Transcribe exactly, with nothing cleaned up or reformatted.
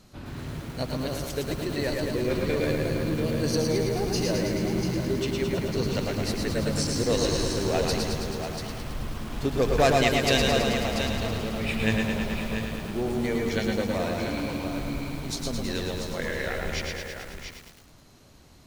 Natomiast wtedy, kiedy ja byłem, była dezorientacja i ludzie bardzo zdawali sobie nawet zgrozę sytuacji. Tu dokładnie w centrum myśmy głównie urzędowali i stąd nie wiedzą swoje jakości.